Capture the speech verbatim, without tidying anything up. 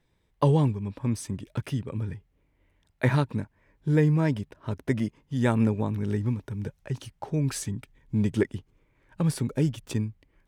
ꯑꯋꯥꯡꯕ ꯃꯐꯝꯁꯤꯡꯒꯤ ꯑꯀꯤꯕ ꯑꯃ ꯂꯩ꯫ ꯑꯩꯍꯥꯛꯅ ꯂꯩꯃꯥꯏꯒꯤ ꯊꯥꯛꯇꯒꯤ ꯌꯥꯝꯅ ꯋꯥꯡꯅ ꯂꯩꯕ ꯃꯇꯝꯗ ꯑꯩꯒꯤ ꯈꯣꯡꯁꯤꯡ ꯅꯤꯛꯂꯛꯏ, ꯑꯃꯁꯨꯡ ꯑꯩꯒꯤ ꯆꯤꯟ